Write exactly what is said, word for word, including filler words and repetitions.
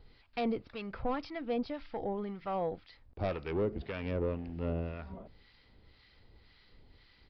And it's been quite an adventure for all involved. Part of their work is going out on uh,